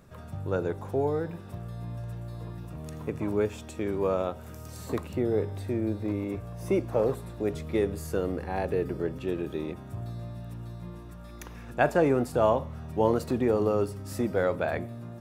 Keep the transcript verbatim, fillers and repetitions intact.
leather cord. If you wish to uh, secure it to the seat post, which gives some added rigidity. That's how you install Walnut Studiolo's seat barrel bag.